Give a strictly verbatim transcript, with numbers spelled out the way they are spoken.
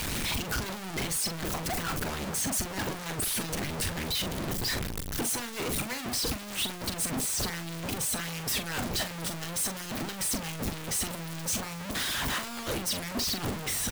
including an estimate of outgoings, so that will have further information in it. So if rent usually doesn't stay the same throughout the term of the lease, and the lease may be seven years long, how is rent dealt with